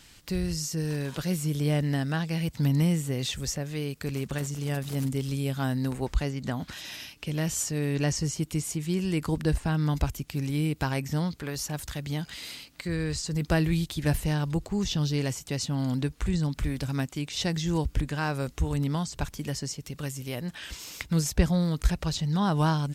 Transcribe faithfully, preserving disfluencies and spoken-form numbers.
chanteuse brésilienne Margareth Menezes. Vous savez que les Brésiliens viennent d'élire un nouveau président, que la, la société civile, les groupes de femmes en particulier, par exemple, savent très bien que ce n'est pas lui qui va faire beaucoup changer la situation de plus en plus dramatique, chaque jour plus grave pour une immense partie de la société brésilienne. Nous espérons très prochainement avoir